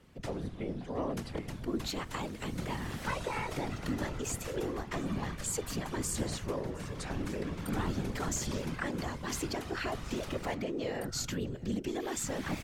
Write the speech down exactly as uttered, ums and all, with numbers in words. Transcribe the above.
I was being drawn to you. Pujaan anda, istimewa anda setiap masa roll. Ryan Gosling, anda pasti jatuh hati kepadanya. Stream bila-bila masa.